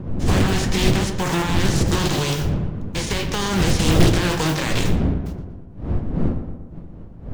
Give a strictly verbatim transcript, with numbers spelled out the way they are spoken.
Fueron escritas por Maurice Godwin, excepto donde se indica lo contrario.